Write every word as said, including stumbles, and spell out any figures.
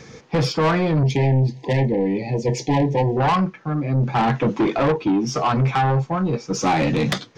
Historian James Gregory has explored the long-term impact of the Okies on California society.